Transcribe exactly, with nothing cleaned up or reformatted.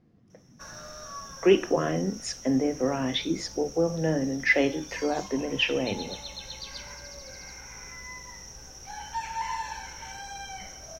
Greek wines and their varieties were well known and traded throughout the Mediterranean.